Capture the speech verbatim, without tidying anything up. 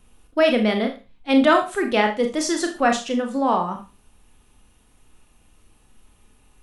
Wait a minute, and don't forget that this is a question of law.